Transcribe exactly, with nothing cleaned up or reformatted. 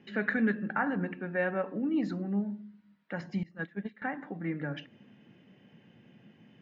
verkündeten alle Mitbewerber unisono, dass dies natürlich kein Problem darstellt.